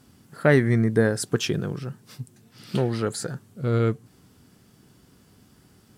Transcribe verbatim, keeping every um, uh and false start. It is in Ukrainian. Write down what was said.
Хай він іде спочине вже. Ну, вже все. Е...